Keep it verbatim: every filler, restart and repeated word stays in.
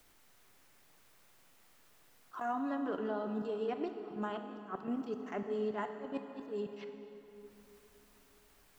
Không, em lựa lời gì em biết mà em học thì tại vì đã biết cái gì